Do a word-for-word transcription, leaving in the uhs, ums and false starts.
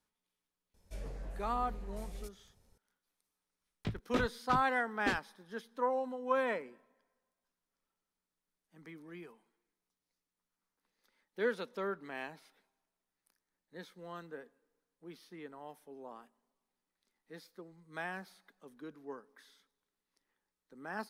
God wants us to put aside our masks, to just throw them away and be real. There's a third mask. This one that we see an awful lot. It's the mask of good works. The mask